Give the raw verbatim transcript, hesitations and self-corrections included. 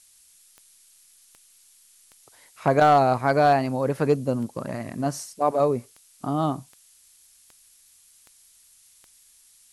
حاجة حاجة يعني مقرفة جدا، يعني ناس صعبة أوي. اه.